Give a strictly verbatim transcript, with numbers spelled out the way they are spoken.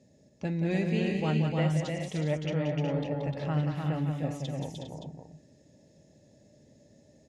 The movie won the Best Director Award at the Cannes Film Festival.